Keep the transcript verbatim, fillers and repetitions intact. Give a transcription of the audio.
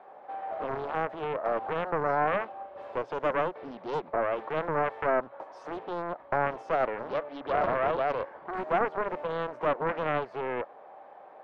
So we have here uh, Grand Mirar. Did I say that right? You did. Alright, Grand Mirar from Sleeping on Saturn. Yep, you got it. Alright, got it. That was one of the bands that organizer